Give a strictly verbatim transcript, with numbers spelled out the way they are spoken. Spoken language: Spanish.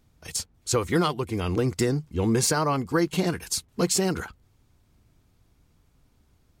So if you're not looking on LinkedIn, you'll miss out on great candidates like Sandra.